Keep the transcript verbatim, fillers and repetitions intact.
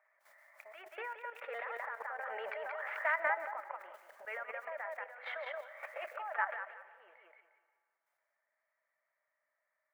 द्वितीय ଥିଲା ତାଙ୍କର ନିଜ ଷ୍ଟାଣ୍ଡ ଅପ୍ କମେଡି ବିଳମ୍ବିତ ରାତି ଶୋ ଏକ ରାତି